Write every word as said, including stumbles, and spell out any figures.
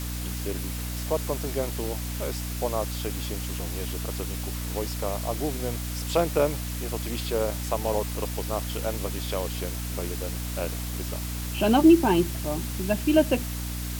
Skład kontyngentu to jest ponad sześćdziesięciu żołnierzy, pracowników wojska, a głównym sprzętem jest oczywiście samolot rozpoznawczy M dwadzieścia osiem B jeden R Wyza. Szanowni Państwo, za chwilę